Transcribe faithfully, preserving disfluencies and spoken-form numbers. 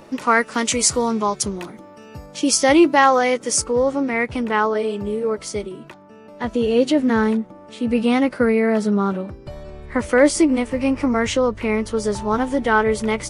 Park Country School in Baltimore. She studied ballet at the School of American Ballet in New York City. At the age of nine, she began a career as a model. Her first significant commercial appearance was as one of the Daughters Next